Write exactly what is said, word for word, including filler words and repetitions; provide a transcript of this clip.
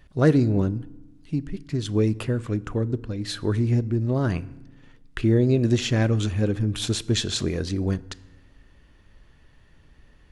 Lighting one, he picked his way carefully toward the place where he had been lying, peering into the shadows ahead of him suspiciously as he went.